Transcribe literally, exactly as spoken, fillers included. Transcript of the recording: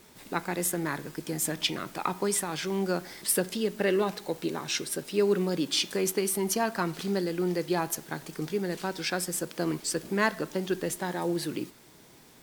la care să meargă cât e însărcinată, apoi să ajungă să fie preluat copilașul, să fie urmărit și că este esențial ca în primele luni de viață, practic în primele patru șase săptămâni, să meargă pentru testarea auzului.